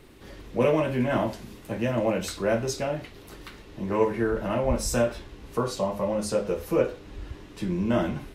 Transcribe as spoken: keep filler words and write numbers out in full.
What I want to do now, again, I want to just grab this guy and go over here, and I want to set, first off, I want to set the foot to none.